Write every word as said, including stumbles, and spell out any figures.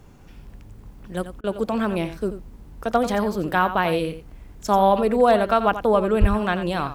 แล้วแล้วกูต้องทำไงคือก็ต้องใช้หกศูนย์เก้าไปซ้อมไปด้วยแล้วก็วัดตัวไปด้วยในห้องนั้นอย่างเงี้ยหรอ